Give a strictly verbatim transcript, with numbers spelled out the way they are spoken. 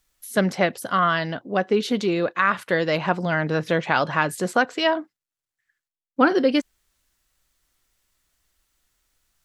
some tips on what they should do after they have learned that their child has dyslexia. One of the biggest